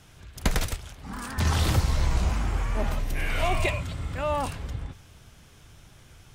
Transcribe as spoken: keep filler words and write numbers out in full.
Okay. Oh.